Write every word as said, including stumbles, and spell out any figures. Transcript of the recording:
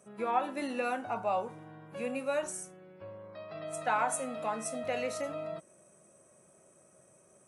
you all will learn about universe, stars in constellation,